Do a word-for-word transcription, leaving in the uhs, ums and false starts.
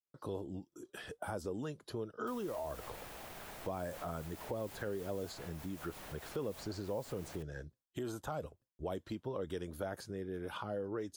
article has a link to an earlier article by uh, Nicole Terry Ellis and Deidre McPhillips. This is also on C N N. Here's the title. White people are getting vaccinated at higher rates